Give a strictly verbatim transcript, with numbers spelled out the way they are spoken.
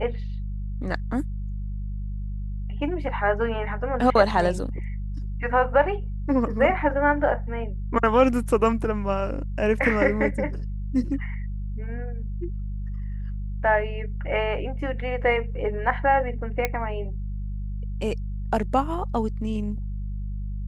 قرش. لا، اكيد مش الحلزون، يعني الحلزون ملوش هو اسنان. الحلزون. بتهزري؟ ازاي والله الحلزون عنده اسنان؟ ما انا برضه اتصدمت لما عرفت المعلومة دي. مم. طيب آه انتي قوليلي، طيب النحلة بيكون فيها كام عين؟ إيه، أربعة أو اتنين.